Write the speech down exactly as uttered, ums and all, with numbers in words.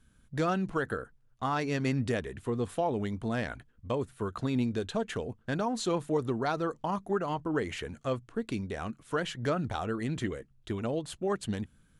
Gun pricker. I am indebted for the following plan, both for cleaning the touch hole and also for the rather awkward operation of pricking down fresh gunpowder into it. To an old sportsman,